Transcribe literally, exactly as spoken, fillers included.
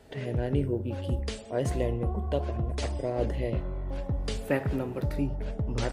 हैरानी होगी कि आइसलैंड में कुत्ता पालना अपराध है। Fact number three, Bharat